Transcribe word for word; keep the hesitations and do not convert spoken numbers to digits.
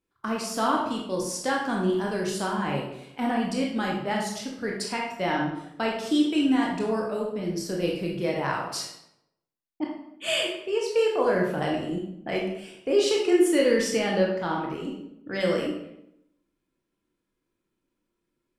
I saw people stuck on the other side, and I did my best to protect them by keeping that door open so they could get out. These people are funny. Like, they should consider stand up comedy. Really.